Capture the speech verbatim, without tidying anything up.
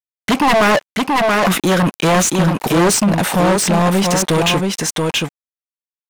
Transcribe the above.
Blicken wir mal, blicken wir mal auf Ihren ersten, Ihren großen Erfolg, glaube ich, das deutsche, das deutsche